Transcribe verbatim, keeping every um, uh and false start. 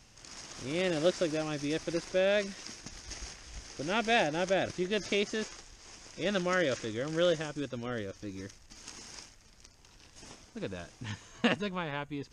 And it looks like that might be it for this bag. But not bad, not bad. A few good cases. And the Mario figure. I'm really happy with the Mario figure. Look at that. That's like my happiest